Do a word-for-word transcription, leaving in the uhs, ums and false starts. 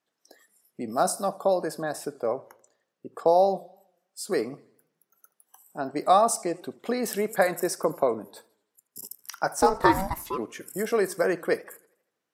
We must not call this method though. We call swing and we ask it to please repaint this component at some time in the future. Usually it's very quick.